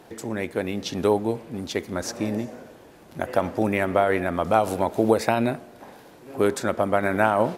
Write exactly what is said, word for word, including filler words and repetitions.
Tuna ikiwa ni nchi ndogo, ni nchi ya kimaskini na kampuni ambayo ina mabavu makubwa sana. Kwa hiyo tunapambana nao